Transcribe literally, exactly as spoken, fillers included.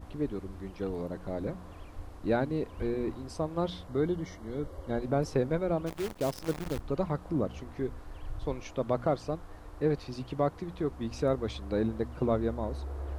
takip ediyorum güncel olarak hala. Yani e, insanlar böyle düşünüyor. Yani ben sevmeme rağmen diyorum ki aslında bir noktada haklılar. Çünkü sonuçta bakarsan evet fiziki bir aktivite yok bilgisayar başında elinde klavye mouse.